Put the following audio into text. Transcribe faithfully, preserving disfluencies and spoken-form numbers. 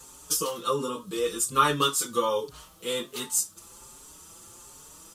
Song a little bit. It's nine months ago, and it's